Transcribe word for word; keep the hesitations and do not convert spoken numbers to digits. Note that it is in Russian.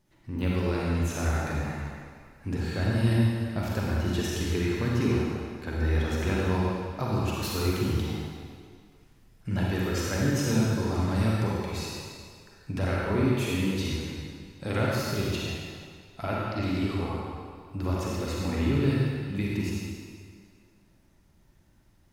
Не было ни царапины. Дыхание автоматически перехватило, когда я разглядывал обложку своей книги. На первой странице была моя подпись. «Дорогой Чунити, рад встрече. От Лилихо. двадцать восьмого июля две тысячи